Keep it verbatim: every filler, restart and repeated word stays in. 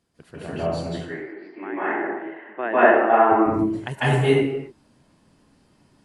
But for Dawson's Creek, minor. But um, I, I it.